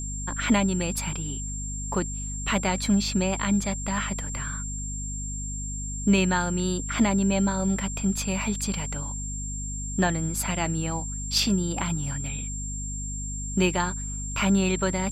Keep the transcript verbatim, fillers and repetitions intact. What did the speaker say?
하나님의 자리 곧 바다 중심에 앉았다 하도다. 내 마음이 하나님의 마음 같은 채 할지라도 너는 사람이요 신이 아니오늘 내가 다니엘보다